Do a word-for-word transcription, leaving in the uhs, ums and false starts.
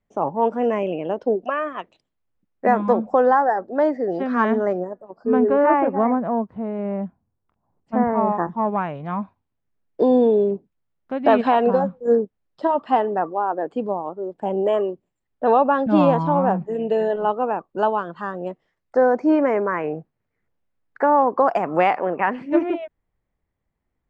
สองห้องข้างในอะไรเงี้ยแล้วถูกมากแบเนาะบตกคนละแบบไม่ถึงใช่ไหมพันอะไรเงี้ยต่อคืมันก็นใช่รู้สึกใช่ว่ามันโอเคมัใช่นพอค่ะพอไหวเนาะอืมก็ดีแต่แผนนะคะก็คือชอบแผนแบบว่าแบบที่บอกคือแผนแน่นแต่ว่าบางอ๋อที่อะชอบแบบเดินเดินแล้วก็แบบระหว่างทางเนี้ยเจอที่ใหม่ๆก็ก็แอบแวะเหมือนกัน ก็มี